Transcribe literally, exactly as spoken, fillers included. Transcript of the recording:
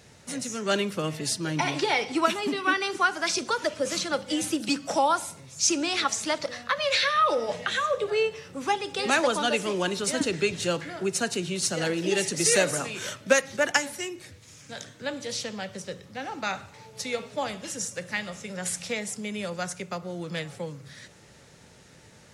Wasn't even running for office, mind uh, you. Yeah, you were not even running for office. That she got the position of E C because she may have slept. I mean, how? How do we relegate? Mine was not even one. It was yeah. such a big job no. with such a huge salary. Yeah. It needed to be Seriously. several. But but I think. Let, let me just share my perspective. Remember, to your point, this is the kind of thing that scares many of us capable women from